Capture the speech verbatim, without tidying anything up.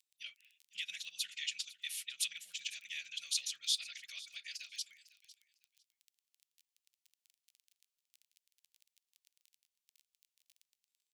you know, get the next level of certification. So if, you know, something unfortunate should happen again and there's no cell service, I'm not going to be caught with my pants down, basically.